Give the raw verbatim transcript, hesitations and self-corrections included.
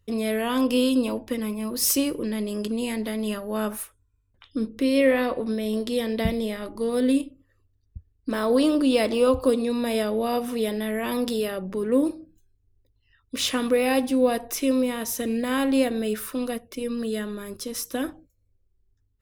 wenye rangi nyeupe na nyeusi unaning'inia ndani ya wavu. Mpira umeingia ndani ya goli. Mawingu yaliyoko nyuma ya wavu yana rangi ya buluu. Mshambuliaji wa timu ya Arsenal ameifunga timu ya Manchester.